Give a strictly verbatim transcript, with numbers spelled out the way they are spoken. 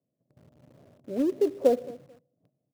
We could push